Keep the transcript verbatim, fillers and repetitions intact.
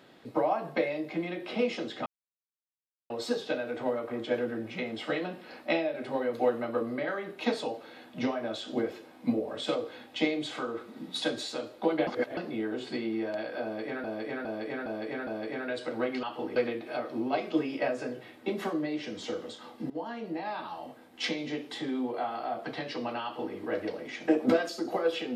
Broadband Communications Company. Assistant editorial page editor James Freeman and editorial board member Mary Kissel join us with more. So, James, for since uh, going back years, the uh, uh, internet, internet, internet, internet, internet's been regulated uh, lightly as an information service. Why now change it to uh, a potential monopoly regulation? That's the question.